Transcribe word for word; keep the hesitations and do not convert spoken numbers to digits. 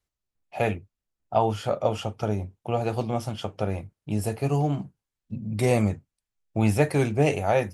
حلو. او ش... او شابترين، كل واحد ياخد له مثلا شابترين يذاكرهم جامد، ويذاكر الباقي عادي.